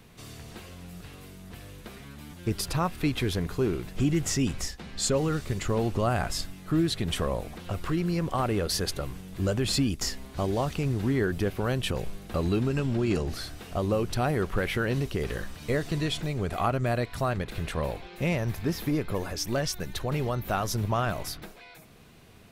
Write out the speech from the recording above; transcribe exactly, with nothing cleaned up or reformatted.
Its top features include heated seats, solar control glass, cruise control, a premium audio system, leather seats, a locking rear differential, aluminum wheels, a low tire pressure indicator, air conditioning with automatic climate control, and this vehicle has less than twenty-one thousand miles.